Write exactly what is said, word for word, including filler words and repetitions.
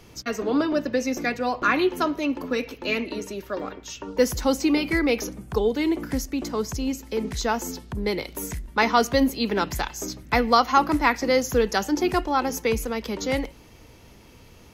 As a woman with a busy schedule, I need something quick and easy for lunch. This Toasty Maker makes golden crispy toasties in just minutes. My husband's even obsessed. I love how compact it is so it doesn't take up a lot of space in my kitchen.